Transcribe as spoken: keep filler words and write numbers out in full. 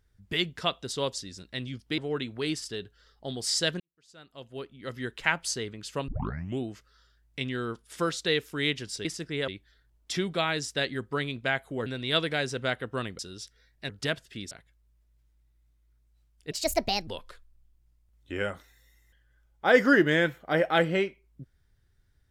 big cut this offseason, and you've already wasted almost seventy percent of what you, of your cap savings from the move in your first day of free agency. Basically, you have two guys that you're bringing back who are, and then the other guys that back up running backs, and depth piece back. It's just a bad look. Yeah. I agree, man. I, I hate